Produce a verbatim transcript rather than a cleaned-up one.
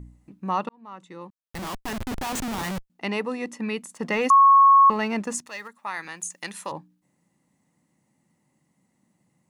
model module, in Alpine two thousand nine enable you to meet today's handling and display requirements in full.